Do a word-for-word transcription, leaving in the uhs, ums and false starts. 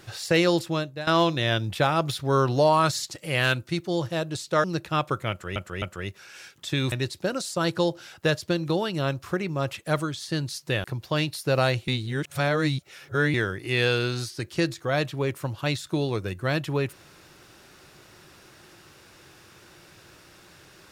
sales went down and jobs were lost and people had to start in the copper country, country, country to, and it's been a cycle that's been going on pretty much ever since then. Complaints that I hear every year is the kids graduate from high school or they graduate